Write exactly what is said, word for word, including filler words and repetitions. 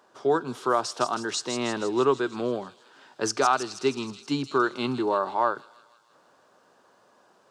important for us to understand a little bit more as God is digging deeper into our heart.